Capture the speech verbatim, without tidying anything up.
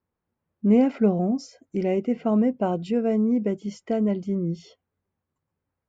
Né à Florence, il a été formé par Giovanni Battista Naldini.